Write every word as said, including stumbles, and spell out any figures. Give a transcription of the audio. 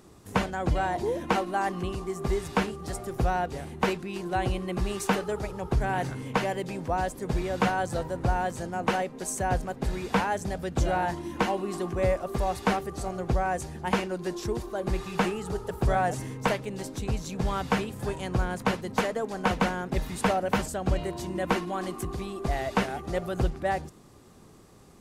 When I ride, all I need is this beat just to vibe. They be lying to me, still there ain't no pride. Gotta be wise to realize all the lies in our life. Besides, my three eyes never dry. Always aware of false prophets on the rise. I handle the truth like Mickey D's with the fries. Stacking this cheese, you want beef, waiting lines. Put the cheddar when I rhyme. If you start off for somewhere that you never wanted to be at, never look back.